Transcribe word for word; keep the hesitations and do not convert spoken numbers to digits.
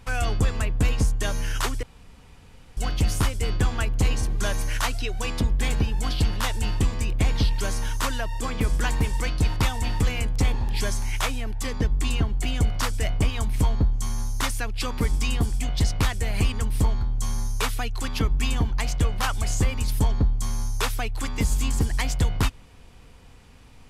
with my bass up. Ooh, that once you sit it on my taste buds, I get way too petty once you let me do the extras. Pull up on your block, then break it down, we playing Tetris. A M to the P M, P M to the A M phone. Piss out your per diem, you just gotta hate them phone. If I quit your B M, I still rock Mercedes phone. If I quit this season, I still be